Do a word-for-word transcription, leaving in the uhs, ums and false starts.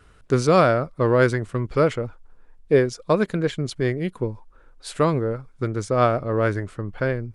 Desire arising from pleasure is, other conditions being equal, stronger than desire arising from pain.